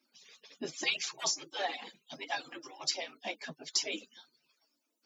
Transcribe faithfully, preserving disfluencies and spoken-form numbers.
The thief wasn't there, and the owner brought him a cup of tea.